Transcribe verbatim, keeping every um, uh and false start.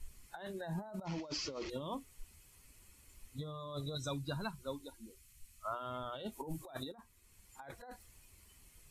annaha bahwasanya nya nya zaujah lah, zaujah dia. Ha, ya, perempuan dia lah. Atas